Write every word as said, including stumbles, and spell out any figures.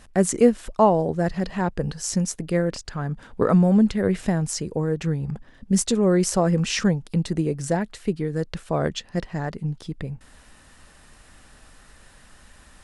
as if all that had happened since the garret time were a momentary fancy or a dream. Mister Lorry saw him shrink into the exact figure that Defarge had had in keeping.